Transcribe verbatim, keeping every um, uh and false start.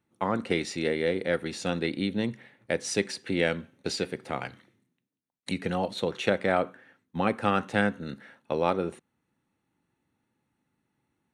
on K C A A every Sunday evening at six p m Pacific Time. You can also check out my content and a lot of the